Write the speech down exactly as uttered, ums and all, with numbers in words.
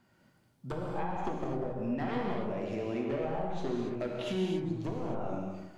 They're asking for what now are they healing? They're actually accused them